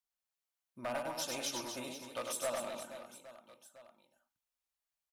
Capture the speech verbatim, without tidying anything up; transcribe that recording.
Van aconseguir sortir tots de la mina.